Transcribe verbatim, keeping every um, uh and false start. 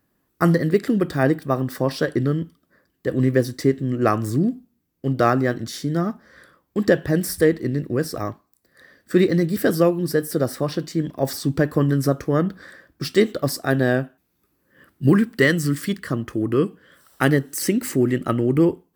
An der Entwicklung beteiligt waren ForscherInnen der Universitäten Lanzhou und Dalian in China und der Penn State in den U S A. Für die Energieversorgung setzte das Forscherteam auf Superkondensatoren, bestehend aus einer Molybdänsulfid-Kathode, einer Zinkfolien-Anode